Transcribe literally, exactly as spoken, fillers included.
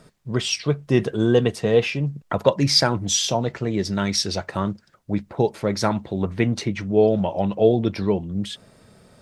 restricted limitation. I've got these sounding sonically as nice as I can. We've put, for example, the vintage warmer on all the drums.